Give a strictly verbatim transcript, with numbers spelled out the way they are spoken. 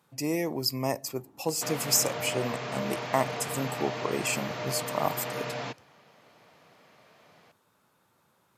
The idea was met with positive reception and the Act of Incorporation was drafted.